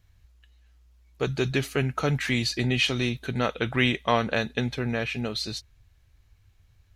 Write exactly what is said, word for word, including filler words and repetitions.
But the different countries initially could not agree on an international system.